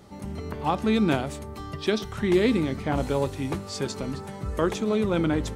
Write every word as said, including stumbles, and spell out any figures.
Oddly enough, just creating accountability systems virtually eliminates